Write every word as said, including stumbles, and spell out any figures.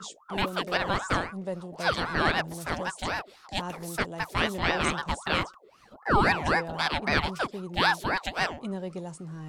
spüren will, was da, und wenn du bei dir bleiben möchtest, gerade wenn vielleicht viel im Außen passiert, und der inneren Frieden, innere Gelassenheit.